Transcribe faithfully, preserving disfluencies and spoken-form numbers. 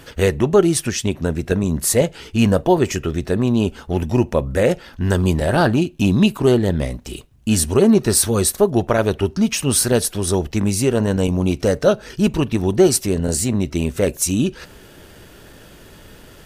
е добър източник на витамин С и на повечето витамини от група Б, на минерали и микроелементи. Изброените свойства го правят отлично средство за оптимизиране на имунитета и противодействие на зимните инфекции,